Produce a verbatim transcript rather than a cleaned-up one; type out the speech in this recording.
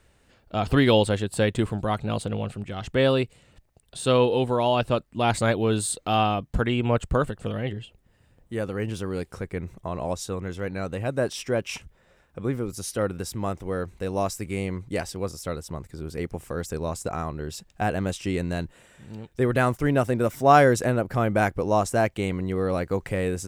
Uh, three goals, I should say, two from Brock Nelson and one from Josh Bailey. So overall, I thought last night was uh, pretty much perfect for the Rangers. Yeah, the Rangers are really clicking on all cylinders right now. They had that stretch, I believe it was the start of this month, where they lost the game. Yes, it was the start of this month because it was April first. They lost the Islanders at M S G, and then mm-hmm. they were down three nothing to the Flyers, ended up coming back but lost that game, and you were like, okay, this